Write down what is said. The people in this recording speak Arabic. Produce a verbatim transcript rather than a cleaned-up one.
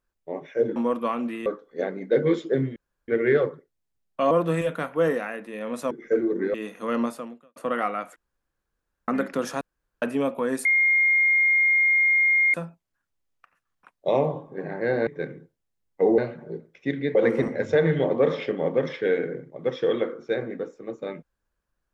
اه حلو. برضو عندي. يعني ده جزء من الرياضة. اه برضو هي كهواية عادي يعني مثلا. حلو الرياضة. هواية مثلا ممكن اتفرج على افلام. عندك ترشيحات قديمة كويسة؟ اه يعني جدا. هو كتير جدا، ولكن اسامي ما اقدرش ما اقدرش ما اقدرش اقول لك اسامي، بس مثلا